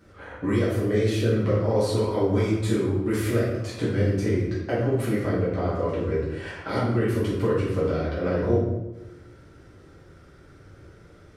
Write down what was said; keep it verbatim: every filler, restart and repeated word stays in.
reaffirmation, but also a way to reflect, to meditate, and hopefully find a path out of it. I'm grateful to Purdy for that, and I hope